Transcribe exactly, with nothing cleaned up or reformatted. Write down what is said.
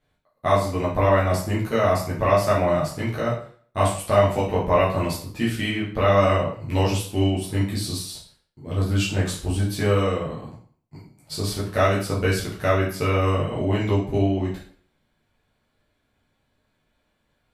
аз за да направя една снимка, аз не правя само една снимка, аз оставям фотоапарата на статив и правя множество снимки с различна експозиция, с светкавица, без светкавица, window pool и